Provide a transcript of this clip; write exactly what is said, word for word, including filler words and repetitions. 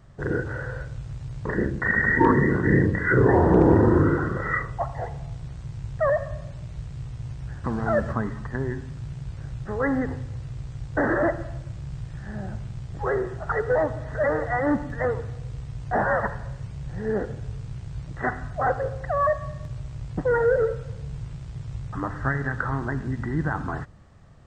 Around the place too. Please. Please, I won't say anything. Just let me go. Please. I'm afraid I can't let you do that, my